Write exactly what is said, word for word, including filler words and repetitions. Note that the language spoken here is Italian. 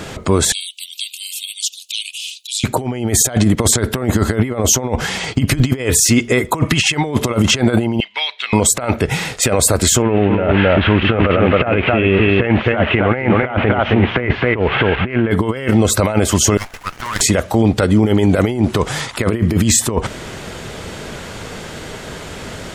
Siccome i messaggi di posta elettronica che arrivano sono i più diversi, e colpisce molto la vicenda dei mini bot, nonostante siano stati solo una risoluzione parlamentare che, senza, che non è entrata nel testo del governo. Stamane sul Sole si racconta di un emendamento che avrebbe visto